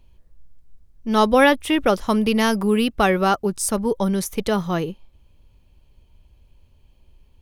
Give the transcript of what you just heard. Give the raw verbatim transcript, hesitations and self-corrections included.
নৱৰাত্ৰিৰ প্ৰথম দিনা গুড়ি পড়ৱা উৎসৱো অনুষ্ঠিত হয়।